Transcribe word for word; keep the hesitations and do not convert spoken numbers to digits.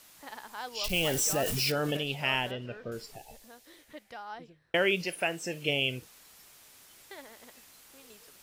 chance that Germany had in the first half. Die. Very defensive game.